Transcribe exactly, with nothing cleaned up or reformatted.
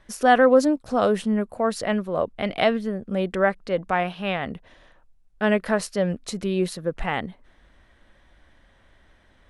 This letter was enclosed in a coarse envelope and evidently directed by a hand unaccustomed to the use of a pen.